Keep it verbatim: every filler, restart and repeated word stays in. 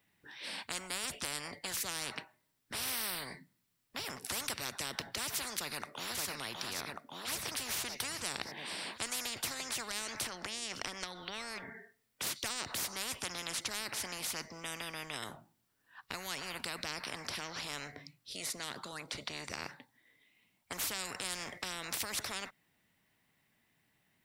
And Nathan is like, man, I didn't think about that, but that sounds like an awesome like an idea. Awesome, an awesome I think you should do that. And then he turns around to leave, and the Lord stops Nathan in his tracks, and he said, no, no, no, no. I want you to go back and tell him he's not going to do that. And so in um, First Chronicles,